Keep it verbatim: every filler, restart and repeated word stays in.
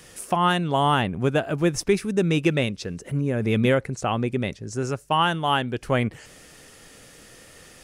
fine line with, a, with especially with the mega mansions and, you know, the American style mega mansions. There's a fine line between